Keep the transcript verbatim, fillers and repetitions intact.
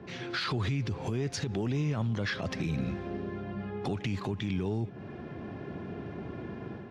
শহীদ হয়েছে বলে আমরা স্বাধীন। কোটি কোটি লোক